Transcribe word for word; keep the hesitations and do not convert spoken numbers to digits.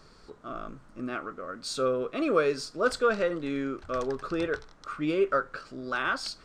um, in that regard. So anyways, let's go ahead and do, uh, we'll create our, create our class.